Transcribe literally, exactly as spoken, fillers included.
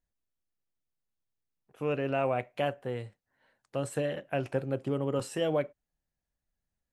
Por el aguacate. Entonces, alternativa número C, aguacate.